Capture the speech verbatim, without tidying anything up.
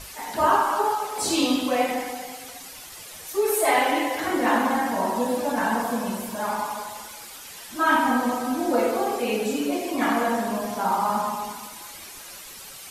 quattro, cinque. Sul sei andiamo in appoggio sulla gamba sinistra. Mancano due conteggi e finiamo la prima ottava.